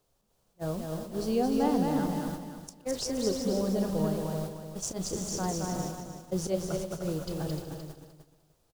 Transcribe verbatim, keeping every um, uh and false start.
No, it was a young man now. Scarcely looked more than a boy. Assented silently, as if afraid to utter it.